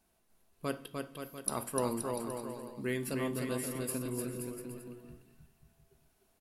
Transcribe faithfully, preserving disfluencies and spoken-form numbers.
But, but, but, but after all, brains are not the best things in the world.